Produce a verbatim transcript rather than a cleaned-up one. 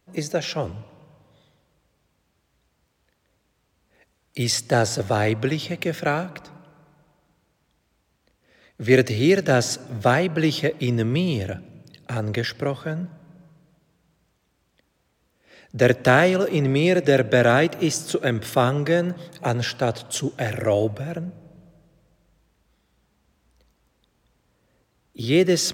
ist das schon. Ist das Weibliche gefragt? Wird hier das Weibliche in mir angesprochen? Der Teil in mir, der bereit ist zu empfangen, anstatt zu erobern? Jedes